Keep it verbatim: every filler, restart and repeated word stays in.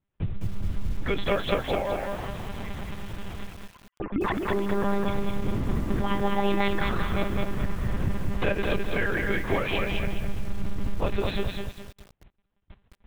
Good start so far. That is a very good question. Let's listen.